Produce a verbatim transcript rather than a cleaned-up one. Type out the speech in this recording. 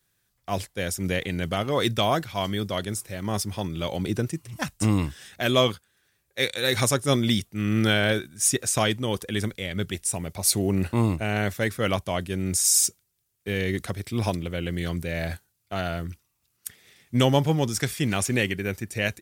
alt det som det innebærer. Og i dag har vi jo dagens tema som handler om identitet. Mm. Eller, jeg, jeg har sagt en sånn liten uh, side note, liksom, er vi blitt samme person? Mm. Uh, for jeg føler at dagens uh, kapittel handler veldig mye om det uh, når man på en måte skal finne sin egen identitet